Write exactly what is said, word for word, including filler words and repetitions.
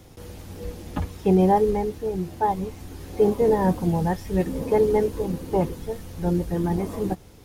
Generalmente en pares, tienden a acomodarse verticalmente en perchas, donde permanecen vacías.